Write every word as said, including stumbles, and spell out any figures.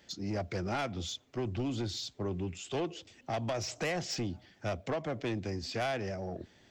e apenados, produzem esses produtos todos, abastecem a própria penitenciária, ou